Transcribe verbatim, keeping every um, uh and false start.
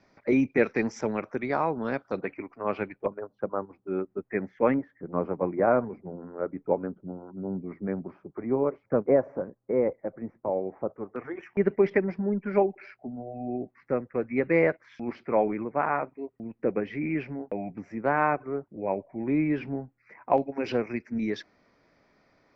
a hipertensão arterial, não é? Portanto, aquilo que nós habitualmente chamamos de, de tensões, que nós avaliamos num, habitualmente num, num dos membros superiores. Portanto, essa é a principal fator de risco. E depois temos muitos outros, como, portanto, a diabetes, o colesterol elevado, o tabagismo, a obesidade, o alcoolismo, algumas arritmias